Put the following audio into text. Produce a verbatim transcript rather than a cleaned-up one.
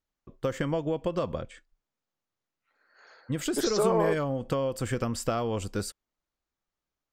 to się mogło podobać. Nie wszyscy Wiesz rozumieją co? to, co się tam stało, że to jest